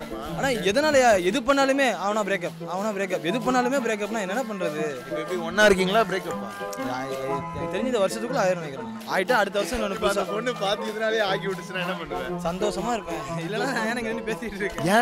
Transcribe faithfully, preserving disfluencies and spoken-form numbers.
ஆனால் எதனாலயா எது பண்ணாலுமே அவனா பிரேக்கப் அவனா பிரேக்கப் எது பண்ணாலுமே பிரேக்கப்னா என்ன பண்ணுறது? இப்போ எப்படி ஒன்றா இருக்கீங்களா பிரேக்கப்? எனக்கு தெரிஞ்ச இந்த வருஷத்துக்குள்ள ஆயிரம் நினைக்கிறேன். ஆகிட்டா அடுத்த வருஷம் இன்னொன்று பொண்ணு பார்த்து இதனாலே ஆக்கி விட்டுச்சுன்னா என்ன பண்ணுவேன்? சந்தோஷமாக இருப்பேன். இல்லைன்னா எனக்கு ரெண்டு பேசிகிட்டு இருக்கேன்.